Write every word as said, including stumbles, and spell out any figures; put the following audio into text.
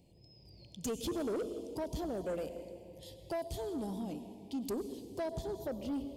দেখিবলৈ কঁঠালৰ দৰে, কঁঠাল নহয় কিন্তু কঁঠাল সদৃশ